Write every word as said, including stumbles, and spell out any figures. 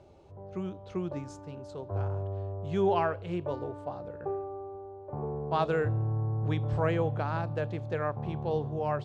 through, through these things, oh God. You are able, oh Father. Father, we pray, oh God, that if there are people who are